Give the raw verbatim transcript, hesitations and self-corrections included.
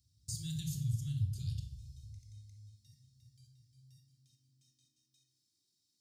This method for the final cut.